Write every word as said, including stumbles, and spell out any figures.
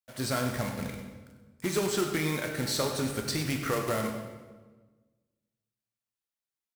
design company. He's also been a consultant for T V program